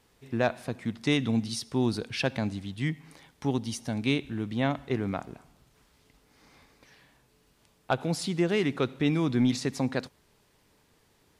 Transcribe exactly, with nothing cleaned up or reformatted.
la faculté dont dispose chaque individu pour distinguer le bien et le mal. À considérer les codes pénaux de mille sept cent quatre-vingt